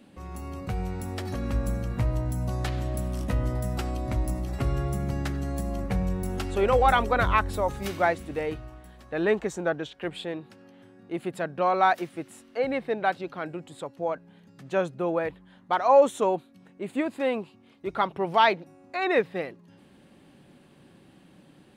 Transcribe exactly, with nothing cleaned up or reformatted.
So you know what I'm gonna ask of you guys today? The link is in the description. If it's a dollar, if it's anything that you can do to support, just do it. But also, if you think you can provide anything,